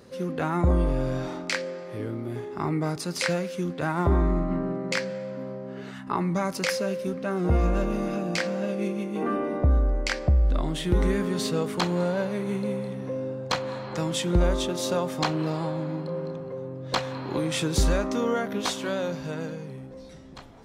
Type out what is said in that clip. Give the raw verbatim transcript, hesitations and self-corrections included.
You down, yeah, hear me. I'm about to take you down. I'm about to take you down, yeah. Don't you give yourself away. Don't you let yourself alone. We should set the record straight.